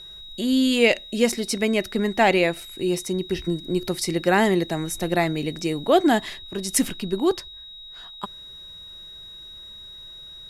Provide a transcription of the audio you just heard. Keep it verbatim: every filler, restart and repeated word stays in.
И если у тебя нет комментариев, если не пишет никто в Телеграме или там в Инстаграме или где угодно, вроде циферки бегут.